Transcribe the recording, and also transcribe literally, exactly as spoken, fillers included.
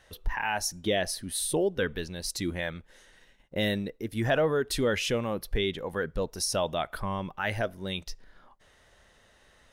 past guests who sold their business to him. And if you head over to our show notes page over at built to sell dot com, I have linked